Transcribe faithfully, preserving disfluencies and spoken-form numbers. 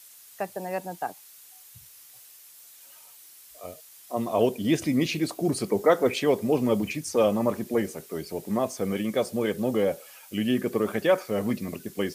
Как-то, наверное, так. Анна, а вот если не через курсы, то как вообще вот можно обучиться на маркетплейсах? То есть вот у нас наверняка смотрят много людей, которые хотят выйти на маркетплейс,